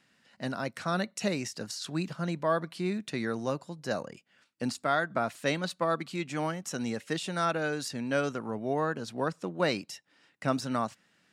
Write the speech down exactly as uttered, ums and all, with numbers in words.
an iconic taste of sweet honey barbecue to your local deli. Inspired by famous barbecue joints and the aficionados who know the reward is worth the wait, comes an authentic